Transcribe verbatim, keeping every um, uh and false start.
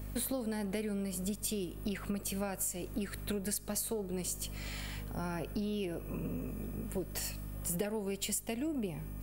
Безусловно, одаренность детей, их мотивация, их трудоспособность и вот здоровое честолюбие